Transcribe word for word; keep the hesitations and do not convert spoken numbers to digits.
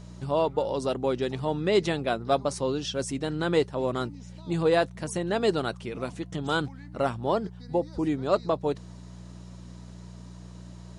ها با آذربایجانی ها می جنگند و به سازش رسیدن نمی توانند. نهایت کسی نمی داند که رفیق من رحمان با پولیمیات با پایت